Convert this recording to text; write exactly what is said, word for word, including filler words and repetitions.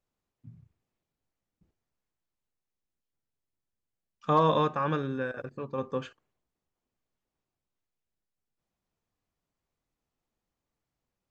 اه اه، اتعمل آه، ألفين وتلتاشر.